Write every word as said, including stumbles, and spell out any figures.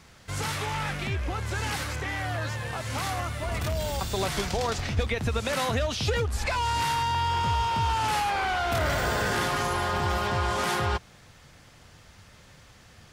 He puts it upstairs. A power play goal. Off the left wing boards. He'll get to the middle. He'll shoot. Score!